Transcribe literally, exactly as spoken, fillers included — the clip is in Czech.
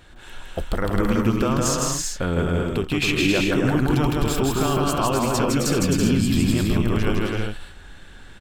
Opravdový dotaz, e, totiž jak můj pořád poslouchá stále více a více lidí, zřejmě protože